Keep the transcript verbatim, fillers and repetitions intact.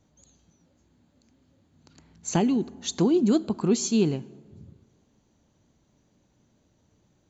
салют что идет по карусели